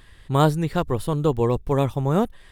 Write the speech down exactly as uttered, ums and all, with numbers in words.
মাজনিশা প্ৰচণ্ড বৰফ পৰাৰ সময়ত